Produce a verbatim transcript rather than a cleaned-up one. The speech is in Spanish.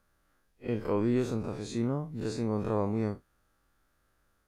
El caudillo santafesino ya se encontraba muy